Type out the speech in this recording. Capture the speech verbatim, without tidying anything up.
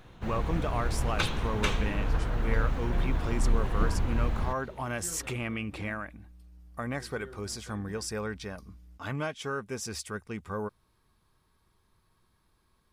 Welcome to r slash pro revenge, where O P plays a reverse Uno card on a scamming Karen. Our next Reddit post is from Real Sailor Jim. I'm not sure if this is strictly pro